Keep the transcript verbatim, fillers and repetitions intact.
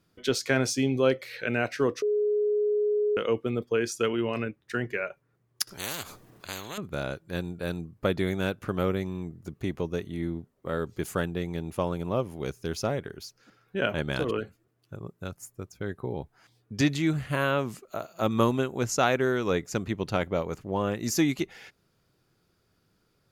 It just kind of seemed like a natural tr- to open the place that we want to drink at. Yeah, I love that. And and by doing that, promoting the people that you are befriending and falling in love with their ciders. Yeah, I imagine. Totally. That's that's very cool. Did you have a, a moment with cider, like some people talk about with wine? So you